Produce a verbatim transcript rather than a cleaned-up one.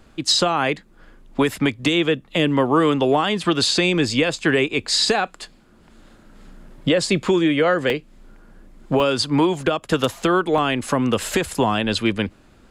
side with McDavid and Maroon. The lines were the same as yesterday, except Jesse Puljujärvi was moved up to the third line from the fifth line, as we've been